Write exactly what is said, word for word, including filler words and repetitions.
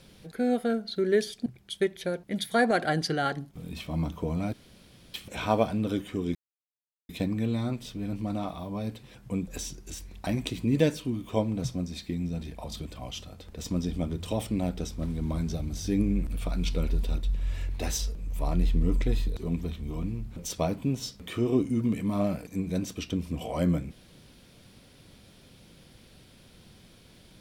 Chöre, Solisten, zwitschert, ins Freibad einzuladen. Ich war mal Chorleiter. Ich habe andere Chöre kennengelernt während meiner Arbeit und es ist eigentlich nie dazu gekommen, dass man sich gegenseitig ausgetauscht hat. Dass man sich mal getroffen hat, dass man gemeinsames Singen veranstaltet hat. Das war nicht möglich, aus irgendwelchen Gründen. Zweitens, Chöre üben immer in ganz bestimmten Räumen.